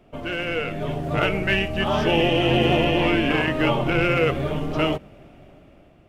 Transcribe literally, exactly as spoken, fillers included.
And make it so you get there.